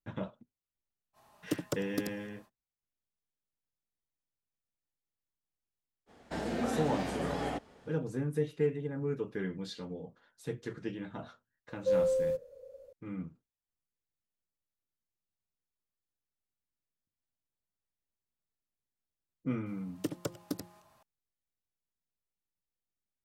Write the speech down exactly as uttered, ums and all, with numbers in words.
えー、そうなんですよ。でも全然否定的なムードっていうよりむしろもう積極的な感じなんですね。うん。うん。